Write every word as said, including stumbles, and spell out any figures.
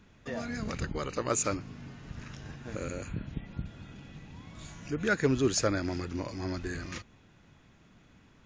Maria watakuwa wanatamaa sana. Uh, Bibi yake mzuri sana ya Muhammad Muhammad